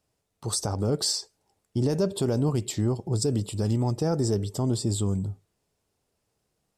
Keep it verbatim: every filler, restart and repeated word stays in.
Pour Starbucks, il adapte la nourriture aux habitudes alimentaires des habitants de ces zones.